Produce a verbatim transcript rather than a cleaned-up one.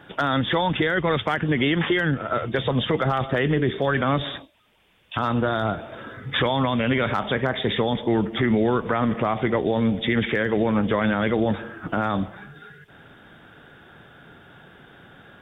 And Sean Kerr got us back in the game, Kieran, uh, just on the stroke of half time, maybe forty minutes. And uh, Sean ran in to get a hat trick. Actually, Sean scored two more. Brandon McClaffrey got one, James Kerr got one, and Johnny Nelly got one. Um,